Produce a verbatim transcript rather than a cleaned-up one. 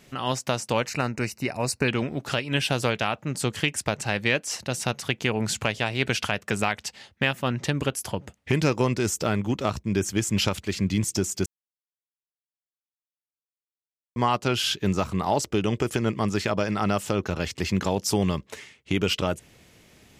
aus, dass Deutschland durch die Ausbildung ukrainischer Soldaten zur Kriegspartei wird. Das hat Regierungssprecher Hebestreit gesagt. Mehr von Tim Britztrup. Hintergrund ist ein Gutachten des Wissenschaftlichen Dienstes des In Sachen Ausbildung befindet man sich aber in einer völkerrechtlichen Grauzone. Hebestreit